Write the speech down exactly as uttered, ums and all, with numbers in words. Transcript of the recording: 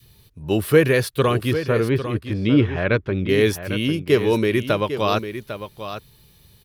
buffet restaurant کی service اتنی حیرت انگیز تھی کہ وہ میری توقعات